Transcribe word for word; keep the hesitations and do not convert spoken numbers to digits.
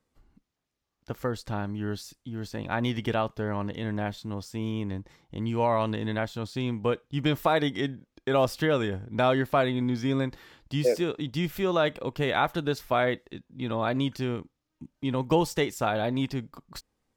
the first time you were you were saying I need to get out there on the international scene, and and you are on the international scene, but you've been fighting in, in Australia. Now you're fighting in New Zealand. Do you yes. still do you feel like, okay, after this fight, it, you know, I need to, you know, go stateside. I need to